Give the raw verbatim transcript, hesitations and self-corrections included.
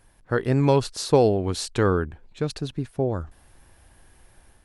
Her inmost soul was stirred, just as before.